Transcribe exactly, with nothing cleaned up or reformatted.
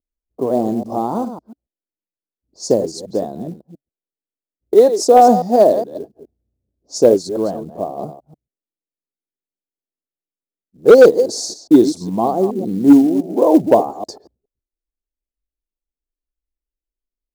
"Grandpa," says Ben. "It's a head," says Grandpa. "This is my new robot,"